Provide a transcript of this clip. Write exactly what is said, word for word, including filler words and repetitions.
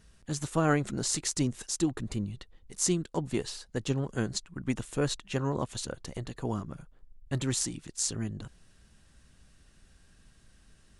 As the firing from the sixteenth still continued, it seemed obvious that General Ernst would be the first general officer to enter Coamo and to receive its surrender.